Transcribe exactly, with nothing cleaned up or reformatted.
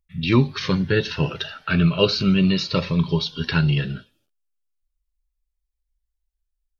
Duke von Bedford, einem Außenminister von Großbritannien.